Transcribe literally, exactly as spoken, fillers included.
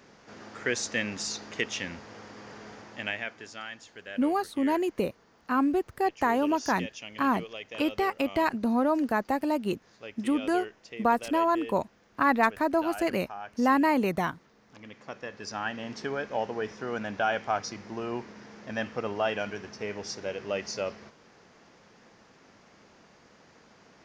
Kristen's kitchen, and I have designs for that. Noa sunanite Ambedkar tayomakan ar eta eta dhorom gatak lagid juda bachnawan ko ar rakha doho sed e lanai leda. I'm going to cut that design into it all the way through and then dye epoxy blue and then put a light under the table so that it lights up.